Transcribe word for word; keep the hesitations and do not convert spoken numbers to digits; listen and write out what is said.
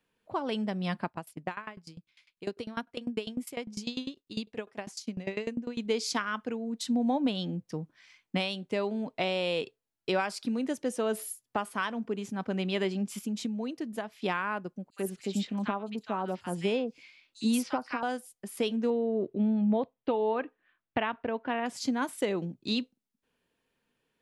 além da minha capacidade, eu tenho a tendência de ir procrastinando e deixar para o último momento, né? Então, é, eu acho que muitas pessoas passaram por isso na pandemia, da gente se sentir muito desafiado com coisas que a gente não estava habituado a fazer, e isso acaba sendo um motor para procrastinação. E